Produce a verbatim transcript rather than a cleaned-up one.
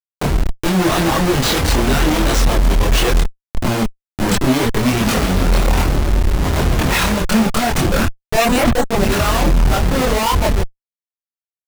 إنه أنا أول شيء سوداني أصاب بشيء مسؤولية كبيرة جدا. الحالة كانت قاتلة. يعني يبدأ من اليوم أقول واحد